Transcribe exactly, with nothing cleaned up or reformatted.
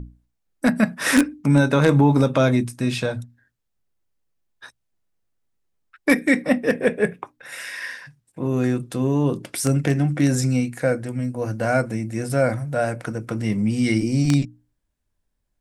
Comendo até o reboco da parede, deixar. Pô, eu tô, tô precisando perder um pezinho aí, cara. Deu uma engordada aí desde a da época da pandemia aí.